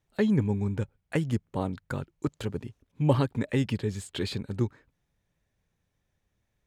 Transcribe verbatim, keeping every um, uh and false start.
ꯑꯩꯅ ꯃꯉꯣꯟꯗ ꯑꯩꯒꯤ ꯄꯥꯟ ꯀꯥꯔꯗ ꯎꯠꯇ꯭ꯔꯕꯗꯤ ꯃꯍꯥꯛꯅ ꯑꯩꯒꯤ ꯔꯦꯖꯤꯁꯇ꯭ꯔꯦꯁꯟ ꯑꯗꯨ